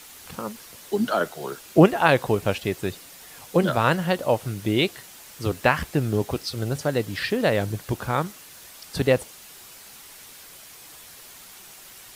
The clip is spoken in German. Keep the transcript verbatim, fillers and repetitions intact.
Tanz. Und Alkohol. Und Alkohol, versteht sich. Und ja. waren halt auf dem Weg, so dachte Mirko zumindest, weil er die Schilder ja mitbekam, zu der